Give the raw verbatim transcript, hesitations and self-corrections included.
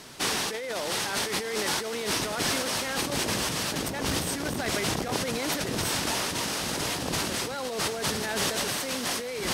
Bail, after hearing that Joni and Shotzi was cancelled, attempted suicide by jumping into this. As well, local legend has it that the same day